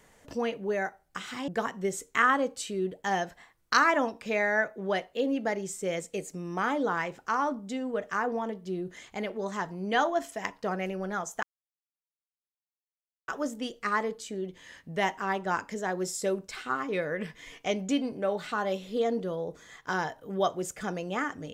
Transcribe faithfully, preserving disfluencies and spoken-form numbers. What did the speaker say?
Point where I got this attitude of, I don't care what anybody says. It's my life. I'll do what I want to do, and it will have no effect on anyone else. That That was the attitude that I got because I was so tired and didn't know how to handle uh, what was coming at me.